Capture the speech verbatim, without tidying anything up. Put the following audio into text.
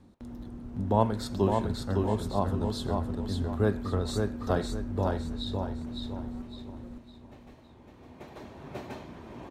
Bomb explosions, bomb explosions are most often are most observed often in red crust-type bombs.